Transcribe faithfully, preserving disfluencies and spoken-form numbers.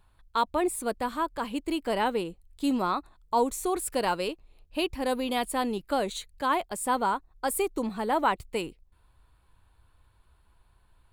आपण स्वतः काहीतरी करावे किंवा आउटसोर्स करावे हे ठरविण्याचा निकष काय असावा असे तुम्हाला वाटते?